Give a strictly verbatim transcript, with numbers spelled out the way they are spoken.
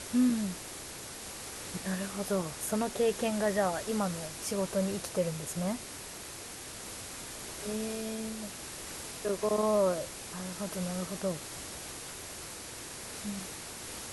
うん。なるほど。その経験がじゃあ今の仕事に生きてるんですね。えー、すごい。なるほど、なるほど。うん